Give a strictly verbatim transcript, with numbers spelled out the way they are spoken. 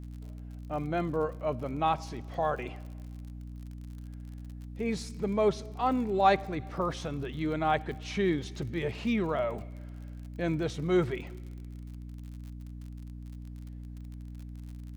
a member of the Nazi Party. He's the most unlikely person that you and I could choose to be a hero in this movie.